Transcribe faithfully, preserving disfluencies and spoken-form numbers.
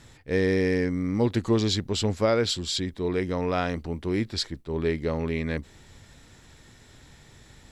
E molte cose si possono fare sul sito legaonline punto it, scritto Lega Online.